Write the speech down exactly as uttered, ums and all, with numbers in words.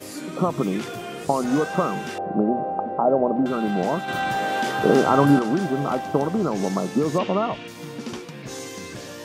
the company on your terms. I mean, I don't want to be here anymore. I don't need a reason. I just don't want to be there. When my deal's up, I'm out.